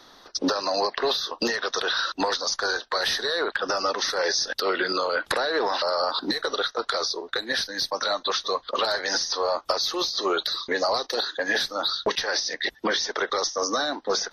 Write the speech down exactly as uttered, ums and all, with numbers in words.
данному вопросу. Некоторых, можно сказать, поощряют, когда нарушается то или иное правило, а некоторых наказывают. Конечно, несмотря на то, что равенство отсутствует, виноваты, конечно, участники. Мы все прекрасно знаем, после